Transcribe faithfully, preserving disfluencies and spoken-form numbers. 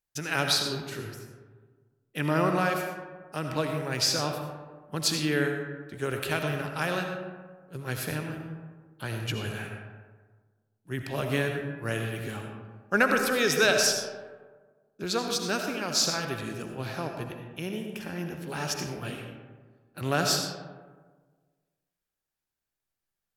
It's an absolute truth. In my own life, unplugging myself once a year to go to Catalina Island with my family, I enjoy that. Replug in, ready to go. Or number three is this. There's almost nothing outside of you that will help in any kind of lasting way unless